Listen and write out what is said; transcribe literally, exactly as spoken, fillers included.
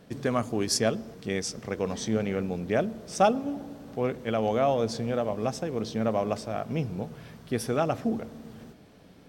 Sistema judicial que es reconocido a nivel mundial, salvo por el abogado del señor Apablaza y por el señor Apablaza mismo, que se da la fuga.